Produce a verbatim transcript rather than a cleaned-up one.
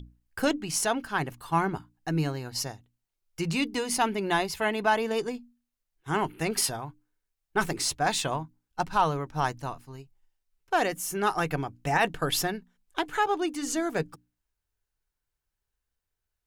Could be some kind of karma, Emilio said. Did you do something nice for anybody lately? I don't think so. Nothing special, Apollo replied thoughtfully. But it's not like I'm a bad person. I probably deserve it.